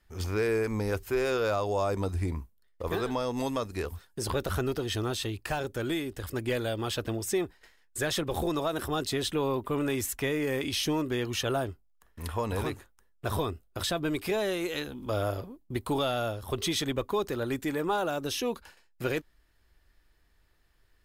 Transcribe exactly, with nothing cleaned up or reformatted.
זה מייצר אר או איי מדהים. אבל זה מאוד מאתגר. אני זוכר את החנות הראשונה שהכרת לי, תכף נגיע למה שאתם עושים, זה היה של בחור נורא נחמד שיש לו כל מיני עסקי עישון בירושלים. נכון, אליק. נכון. עכשיו במקרה, בביקור החודשי שלי בכותל, עליתי למעלה עד השוק, וראיתי